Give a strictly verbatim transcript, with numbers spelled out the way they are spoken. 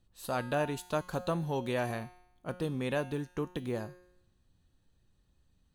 ਸਾਡਾ ਰਿਸ਼ਤਾ ਖ਼ਤਮ ਹੋ ਗਿਆ ਹੈ ਅਤੇ ਮੇਰਾ ਦਿਲ ਟੁੱਟ ਗਿਆ।